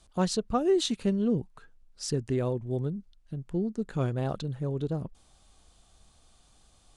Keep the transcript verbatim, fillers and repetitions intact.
"I suppose you can look," said the old woman, and pulled the comb out and held it up.